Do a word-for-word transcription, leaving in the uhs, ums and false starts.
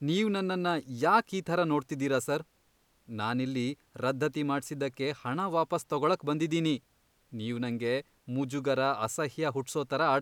ನೀವ್ ನನ್ನನ್ನ ಯಾಕ್ ಈ ಥರ ನೋಡ್ತಿದೀರ ಸರ್? ನಾನಿಲ್ಲಿ ರದ್ದತಿ ಮಾಡ್ಸಿದ್ದಕ್ಕೆ ಹಣ ವಾಪಸ್ ತಗೊಳಕ್ ಬಂದಿದೀನಿ, ನೀವ್ ನಂಗೆ ಮುಜುಗರ, ಅಸಹ್ಯ ಹುಟ್ಸೋ ಥರ ಆಡ್ತಿದೀರ.